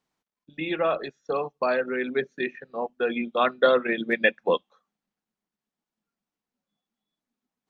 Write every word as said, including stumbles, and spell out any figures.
Lira is served by a railway station of the Uganda Railway network.